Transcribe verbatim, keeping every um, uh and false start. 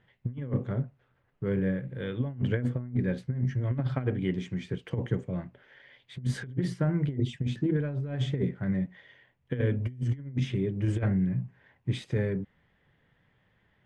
New York'a böyle e, Londra'ya falan gidersin değil mi? Çünkü onlar harbi gelişmiştir. Tokyo falan. Şimdi Sırbistan'ın gelişmişliği biraz daha şey hani e, düzgün bir şehir, düzenli. İşte